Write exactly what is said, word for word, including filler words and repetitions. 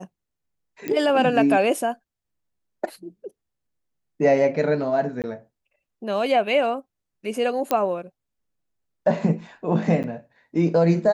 Le lavaron la Sí, cabeza. sí, había que renovársela. No, ya veo. Le hicieron un favor. Bueno, y ahorita